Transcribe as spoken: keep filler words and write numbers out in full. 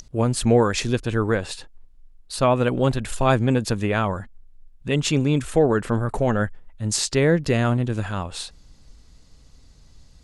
Once more she lifted her wrist, saw that it wanted five minutes of the hour. Then she leaned forward from her corner and stared down into the house.